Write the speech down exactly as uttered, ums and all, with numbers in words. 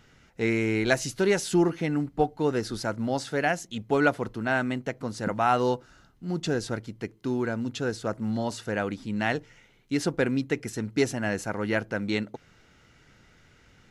Eh, las historias surgen un poco de sus atmósferas y Puebla afortunadamente ha conservado mucho de su arquitectura, mucho de su atmósfera original y eso permite que se empiecen a desarrollar también